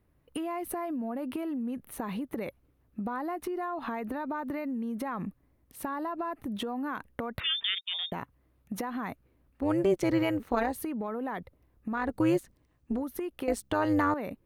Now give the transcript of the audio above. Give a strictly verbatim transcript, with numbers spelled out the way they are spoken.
ᱮᱭᱟᱭᱥᱟᱭ ᱢᱚᱲᱮ ᱜᱮᱞ ᱢᱤᱛ ᱥᱟᱹᱦᱤᱛ ᱨᱮ ᱵᱟᱞᱟᱡᱤ ᱨᱟᱣ ᱦᱟᱭᱫᱨᱟᱵᱟᱫ ᱨᱮᱱ ᱱᱤᱡᱟᱢ ᱥᱟᱞᱟᱵᱟᱫ ᱡᱚᱝ ᱟᱜ ᱴᱚᱴᱷᱟᱭ ᱧᱮᱞ ᱠᱮᱫᱟ, ᱡᱟᱦᱟᱸᱭ ᱯᱚᱱᱰᱤᱪᱮᱨᱤ ᱨᱮᱱ ᱯᱷᱚᱨᱟᱥᱤ ᱵᱚᱲᱞᱟᱴ ᱢᱟᱨᱠᱩᱤᱥ ᱵᱩᱥᱤ-ᱠᱮᱥᱴᱮᱞᱱᱟᱣ ᱮ